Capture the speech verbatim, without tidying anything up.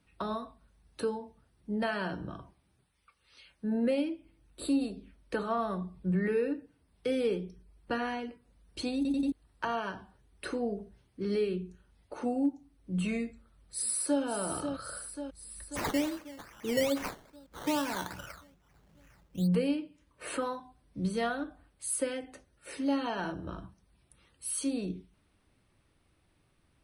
un toname. Mais qui tremble et palpite à tous les coups du sort. C'est l'espoir. Défends bien cette flamme. Si